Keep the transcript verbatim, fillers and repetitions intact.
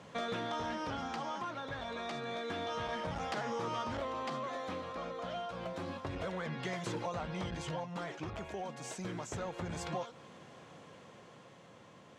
And when gang, so all I need is one mic. Looking forward to seeing myself in the spot.